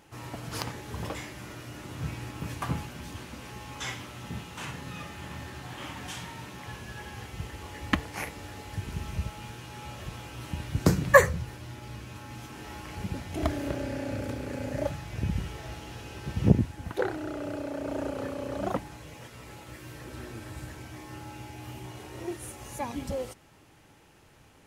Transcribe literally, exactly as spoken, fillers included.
Satu.